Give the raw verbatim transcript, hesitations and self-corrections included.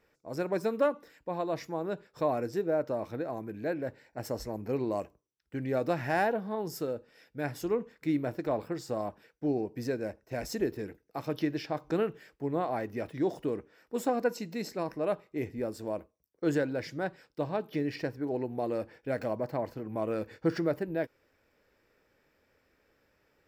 Azərbaycanda bahalaşmanı xarici və daxili amillərlə əsaslandırırlar. Dünyada hər hansı məhsulun qiyməti qalxırsa, bu bizə də təsir edir. Axı gediş haqqının buna aidiyyatı yoxdur. Bu sahədə ciddi islahatlara ehtiyac var. Özəlləşmə daha geniş tətbiq olunmalı, rəqabət artırılmalı, hökumətin nə